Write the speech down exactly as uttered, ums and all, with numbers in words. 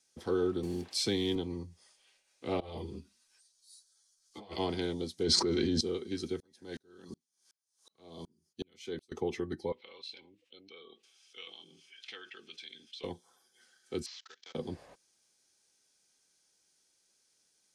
I've heard and seen and um, on him is basically that he's a he's a difference maker and um, you know, shapes the culture of the clubhouse and, and the um, character of the team. So that's great to have him.